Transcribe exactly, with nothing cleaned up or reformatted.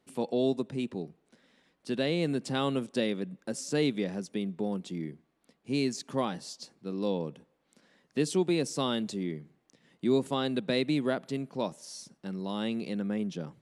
for all the people. Today in the town of David, a Savior has been born to you. He is Christ, the Lord. This will be a sign to you. You will find a baby wrapped in cloths and lying in a manger.